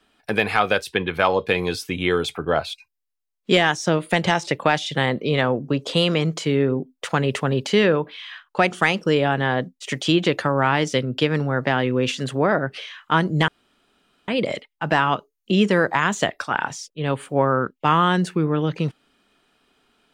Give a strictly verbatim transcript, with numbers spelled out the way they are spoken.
and then how that's been developing as the year has progressed? Yeah, so fantastic question. And, you know, we came into twenty twenty-two, quite frankly, on a strategic horizon, given where valuations were, uh, not excited about either asset class. You know, for bonds, we were looking